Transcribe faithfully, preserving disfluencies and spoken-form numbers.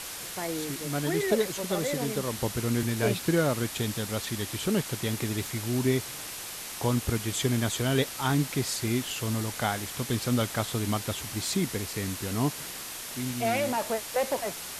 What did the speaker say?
paese. Sì, ma nella storia, scusami se ti interrompo, però nella sì. storia recente del Brasile ci sono state anche delle figure con projezione nazionale anche se sono locali. Sto pensando al caso di Marta Suplicy, per esempio, no? Quindi... Eh, ma quell'epoca